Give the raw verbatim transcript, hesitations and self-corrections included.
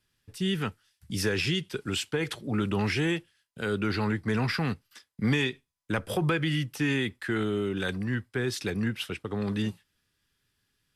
Ils agitent le spectre ou le danger de Jean-Luc Mélenchon. Mais la probabilité que la NUPES, la NUPS, enfin, je ne sais pas comment on dit,